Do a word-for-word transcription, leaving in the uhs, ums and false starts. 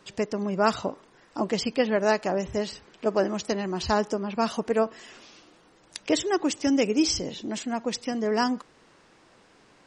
respeto muy bajo, aunque sí que es verdad que a veces lo podemos tener más alto, más bajo, pero que es una cuestión de grises, no es una cuestión de blanco.